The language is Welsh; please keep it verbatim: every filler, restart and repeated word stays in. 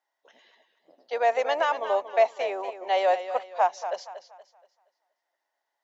Dyw e ddim yn amlwg beth yw neu oedd pwrpas y